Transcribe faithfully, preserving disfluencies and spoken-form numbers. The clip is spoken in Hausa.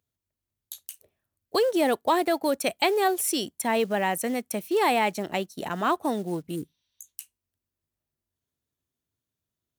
Ƙungiyar ƙwadago ta N L C ta yi barazanar tafiya yajin aiki a makon gobe.